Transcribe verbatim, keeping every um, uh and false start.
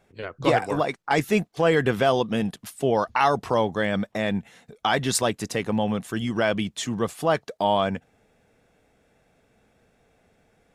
Yeah, go yeah ahead, like I think player development for our program, and I just like to take a moment for you, Rabbi, to reflect on